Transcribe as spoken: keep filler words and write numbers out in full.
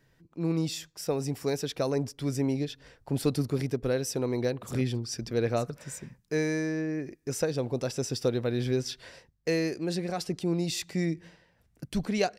num nicho que são as influencers, que além de tuas amigas, começou tudo com a Rita Pereira, se eu não me engano, corrijo-me se eu estiver errado. Uh, eu sei, já me contaste essa história várias vezes, uh, mas agarraste aqui um nicho que tu queria,